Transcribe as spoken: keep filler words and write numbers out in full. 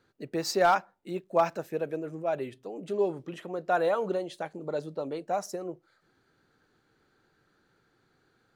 I P C A e quarta-feira vendas no varejo. Então, de novo, política monetária é um grande destaque no Brasil também, está sendo